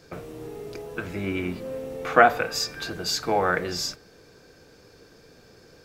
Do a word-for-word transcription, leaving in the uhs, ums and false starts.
The preface to the score is